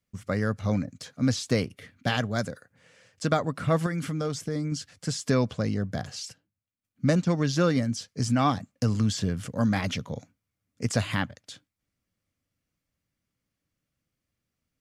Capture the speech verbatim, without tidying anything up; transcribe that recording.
by your opponent, a mistake, bad weather. It's about recovering from those things to still play your best. Mental resilience is not elusive or magical. It's a habit.